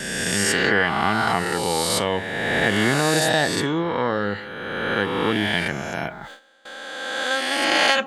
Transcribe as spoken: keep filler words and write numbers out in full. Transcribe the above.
You're uncomfortable, so have you noticed that too, or what do you think of that?